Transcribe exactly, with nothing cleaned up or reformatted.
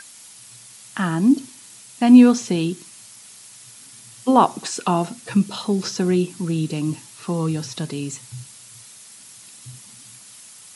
And then you will see blocks of compulsory reading for your studies.